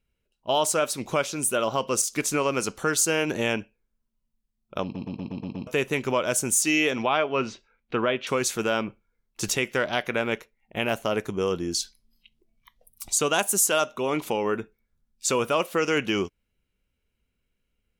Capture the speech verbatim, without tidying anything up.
I'll also have some questions that'll help us get to know them as a person and um, what they think about S N C and why it was the right choice for them to take their academic and athletic abilities. So that's the setup going forward. So without further ado,